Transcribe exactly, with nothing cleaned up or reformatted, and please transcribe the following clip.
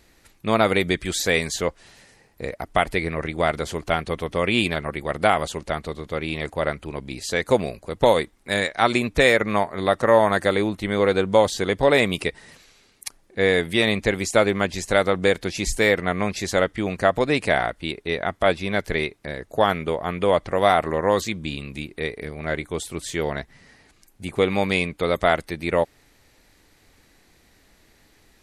non avrebbe più senso. Eh, a parte che non riguarda soltanto Totò Riina, non riguardava soltanto Totò Riina il quarantuno bis. Eh, comunque, poi eh, all'interno la cronaca, le ultime ore del boss e le polemiche. Eh, viene intervistato il magistrato Alberto Cisterna, non ci sarà più un capo dei capi, e a pagina tre, eh, quando andò a trovarlo Rosy Bindi, è eh, una ricostruzione di quel momento da parte di Rocco